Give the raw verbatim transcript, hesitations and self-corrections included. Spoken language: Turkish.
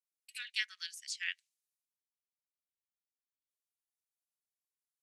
Gölge adaları seçerdim.